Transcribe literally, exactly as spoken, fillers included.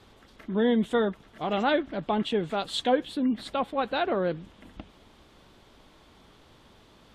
room for, I don't know, a bunch of uh, scopes and stuff like that, or a